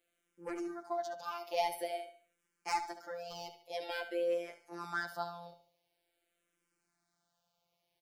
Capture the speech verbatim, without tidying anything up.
Where do you record your podcast at? At the crib, in my bed, on my phone.